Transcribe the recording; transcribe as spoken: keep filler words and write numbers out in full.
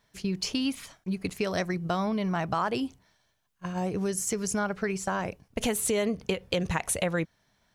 few teeth. You could feel every bone in my body. Uh, it was it was not a pretty sight. Because sin, it impacts every